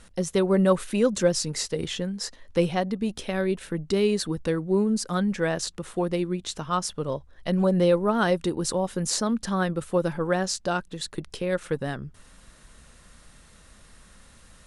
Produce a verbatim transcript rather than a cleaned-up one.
As there were no field dressing stations, they had to be carried for days with their wounds undressed before they reached the hospital, and when they arrived it was often some time before the harassed doctors could care for them.